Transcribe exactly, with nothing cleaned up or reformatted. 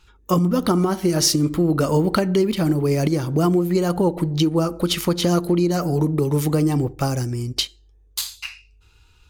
Omubaka Mathias Mpuuga obukadde bitaano bwe yalya bwamuviirako okuggibwa ku kifo ky'akulira oludda oluvuganya mu Paalamenti.